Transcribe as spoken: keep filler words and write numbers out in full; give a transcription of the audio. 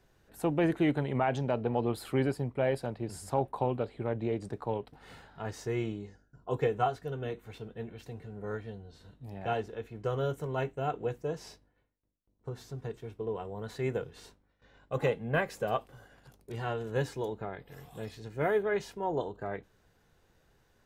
So basically you can imagine that the model freezes in place and he's so cold that he radiates the cold. I see. Okay, that's going to make for some interesting conversions. Yeah. Guys, if you've done anything like that with this, post some pictures below. I want to see those. Okay, next up, we have this little character. Now, she's a very, very small little character.